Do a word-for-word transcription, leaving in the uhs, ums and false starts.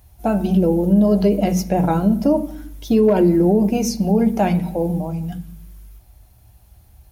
Pavilono de Esperanto, kiu allogis multajn homojn.